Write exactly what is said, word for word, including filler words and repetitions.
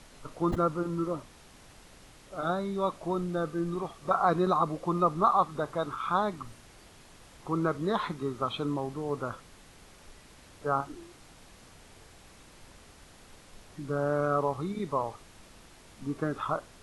كنا بنروح ايوه كنا بنروح بقى نلعب وكنا بنقف، ده كان حجز، كنا بنحجز عشان الموضوع ده يعني. ده رهيبة، دي كانت حق